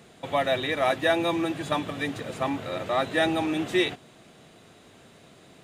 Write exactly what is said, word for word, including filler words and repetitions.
కాపాడాలి. రాజ్యాంగం నుంచి సంప్రదించి రాజ్యాంగం నుంచి